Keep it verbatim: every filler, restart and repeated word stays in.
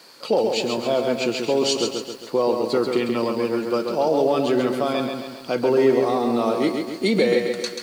close, you know, half inches close to twelve to thirteen millimeters, but all the ones you're going to find, I believe, on uh, e eBay